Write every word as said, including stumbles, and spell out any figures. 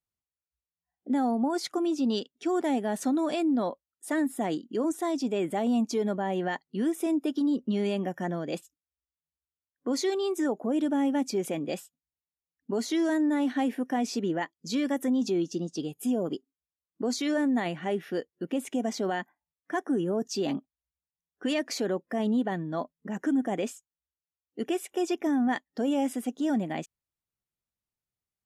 なお、申し込み時に兄弟がその園のさんさい、よんさい児で在園中の場合は優先的に入園が可能です。募集人数を超える場合は抽選です。募集案内配布開始日はじゅうがつにじゅういちにち月曜日。募集案内配布受付場所は各幼稚園、区役所ろっかいにばんの学務課です。受付時間は問い合わせ先へお願いします。